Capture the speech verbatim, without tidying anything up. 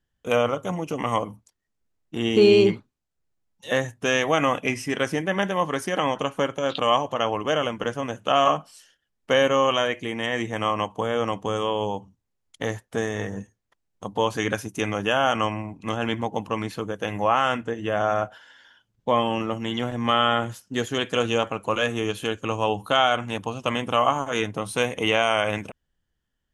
La verdad que es mucho mejor. Y Sí, este, bueno, y si recientemente me ofrecieron otra oferta de trabajo para volver a la empresa donde estaba, pero la decliné, dije, no, no puedo, no puedo, este, no puedo seguir asistiendo allá, no, no es el mismo compromiso que tengo antes, ya con los niños es más, yo soy el que los lleva para el colegio, yo soy el que los va a buscar, mi esposa también trabaja y entonces ella entra.